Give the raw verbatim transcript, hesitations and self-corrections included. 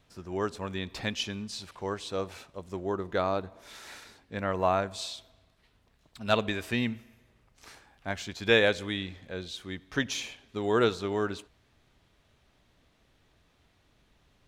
So the Word's one of the intentions, of course, of, of the Word of God in our lives. And that'll be the theme, actually, today as we as we preach the Word, as the Word is